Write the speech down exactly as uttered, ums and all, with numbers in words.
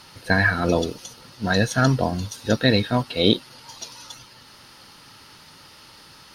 齋下路，買左三磅士多啤梨返屋企